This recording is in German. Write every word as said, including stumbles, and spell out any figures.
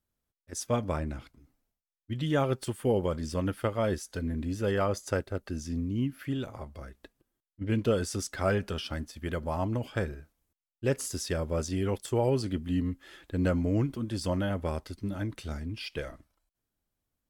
Es war Weihnachten. Wie die Jahre zuvor war die Sonne verreist, denn in dieser Jahreszeit hatte sie nie viel Arbeit. Im Winter ist es kalt, da scheint sie weder warm noch hell. Letztes Jahr war sie jedoch zu Hause geblieben, denn der Mond und die Sonne erwarteten einen kleinen Stern.